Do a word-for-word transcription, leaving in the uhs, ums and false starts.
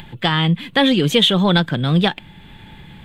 干，但是有些时候呢，可能要